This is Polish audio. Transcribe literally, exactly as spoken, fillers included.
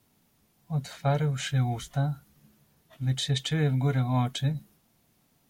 "Otwarłszy usta, wytrzeszczyły w górę oczy."